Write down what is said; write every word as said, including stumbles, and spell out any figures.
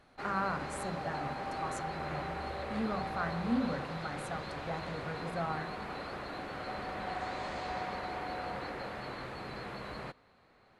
Ah, said Belle, tossing her head, you won't find me working myself to death over a bazaar.